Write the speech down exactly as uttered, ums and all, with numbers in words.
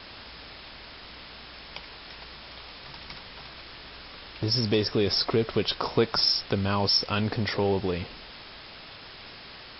This is basically a script which clicks the mouse uncontrollably.